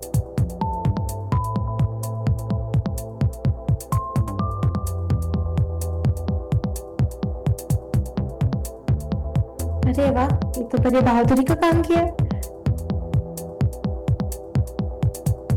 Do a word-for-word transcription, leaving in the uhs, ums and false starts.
अरे वाह, ये तो बड़ी बहादुरी का काम किया।